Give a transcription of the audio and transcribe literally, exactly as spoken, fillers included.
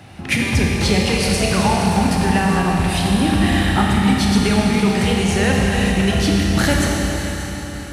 Culte qui accueille sous ses grandes voûtes de l'art à n'en plus finir, un public qui déambule au gré des heures, une équipe prête